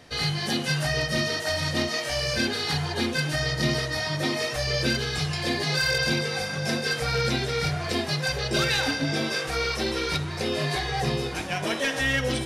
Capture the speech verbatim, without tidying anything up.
Anoche te busqué